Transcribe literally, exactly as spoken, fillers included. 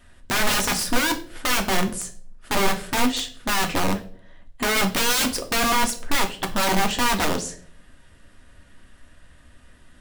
There was a sweet fragrance from the fresh verdure, and the birds almost perched upon their shoulders.